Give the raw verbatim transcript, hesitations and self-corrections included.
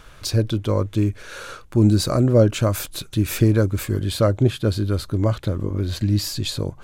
Jetzt hätte dort die Bundesanwaltschaft die Feder geführt. Ich sage nicht, dass sie das gemacht hat, aber es liest sich so.